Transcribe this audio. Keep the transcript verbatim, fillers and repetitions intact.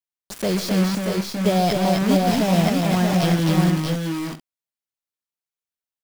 Station, station, that, that, that, that, that, that, that, that,